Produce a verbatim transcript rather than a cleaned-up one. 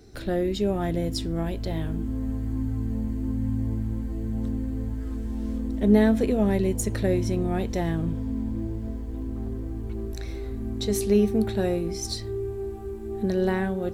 Close your eyelids right down. And now that your eyelids are closing right down, just leave them closed and allow a